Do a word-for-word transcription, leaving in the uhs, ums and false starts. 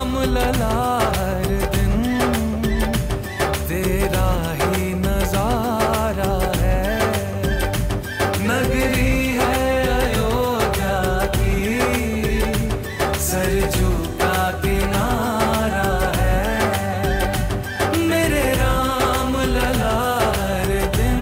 कमला हर दिन तेरा ही नजारा है। नगरी है अयोध्या की सरजू का किनारा है। मेरे राम लला